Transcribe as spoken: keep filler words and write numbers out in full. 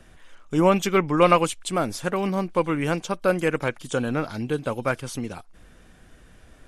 의원직을 물러나고 싶지만 새로운 헌법을 위한 첫 단계를 밟기 전에는 안 된다고 밝혔습니다.